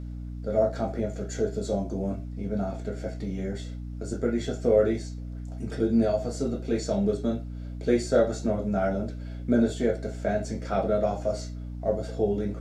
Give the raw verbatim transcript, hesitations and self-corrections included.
that our campaign for truth is ongoing even after fifty years, as the British authorities, including the Office of the Police Ombudsman, Police Service Northern Ireland, Ministry of Defence and Cabinet Office, are withholding